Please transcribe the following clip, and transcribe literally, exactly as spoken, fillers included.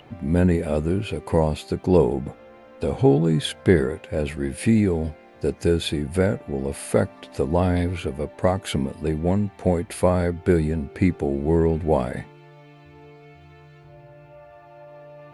many others across the globe. The Holy Spirit has revealed that this event will affect the lives of approximately one point five billion people worldwide.